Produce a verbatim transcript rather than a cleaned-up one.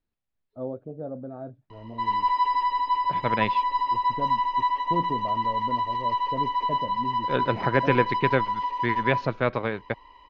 هو كده كده ربنا عارف احنا هنعمل ايه. احنا بنعيش. الكتاب اتكتب عند ربنا خلاص، الكتاب اتكتب مش ال- بيتكتب، الحاجات اللي فاهم؟ بتتكتب في- بيحصل فيها تغير.